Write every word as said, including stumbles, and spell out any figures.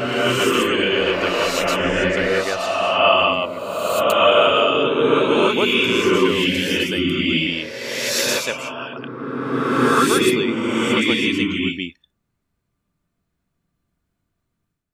What show do you think would be exceptional? Firstly, which one do you think you would be